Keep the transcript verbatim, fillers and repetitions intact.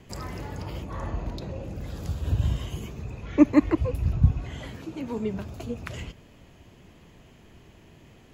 Ibu mi bakit.